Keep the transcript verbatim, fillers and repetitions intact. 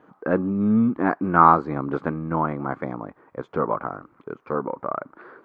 ad nauseum, just annoying my family. It's turbo time. It's turbo time.